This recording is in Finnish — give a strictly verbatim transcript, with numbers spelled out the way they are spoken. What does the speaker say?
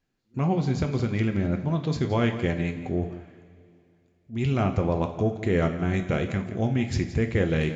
Mä huomasin semmoisen ilmiön, että mun on tosi vaikea niin kuin millään tavalla kokea näitä ikään kuin omiksi tekeleiksi